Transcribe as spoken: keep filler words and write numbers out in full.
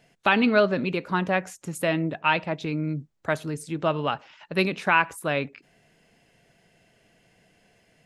finding relevant media context to send eye-catching press release to do blah, blah, blah. I think it tracks like